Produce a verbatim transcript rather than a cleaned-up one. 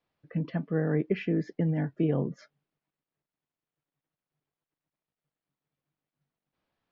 contemporary issues in their fields.